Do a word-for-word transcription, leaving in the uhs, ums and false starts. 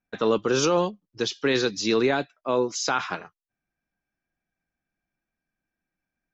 a la presó, després exiliat al Sàhara.